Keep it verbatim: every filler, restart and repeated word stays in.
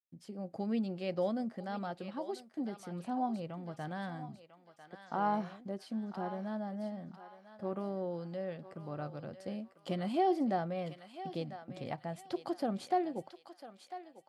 지금 고민인 게 너는 그나마 좀 하고 싶은데 지금 상황이 이런 거잖아. 아, 그치? 내 친구 다른 하나는 결혼을 그 뭐라 그러지? 걔는 헤어진 다음에 이게, 이게 약간 스토커처럼 시달리고